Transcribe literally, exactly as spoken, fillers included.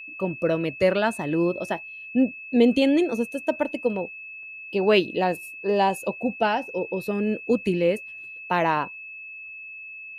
comprometer la salud, o sea, ¿me entienden? O sea, está esta parte como que, güey, las, las ocupas o, o son útiles para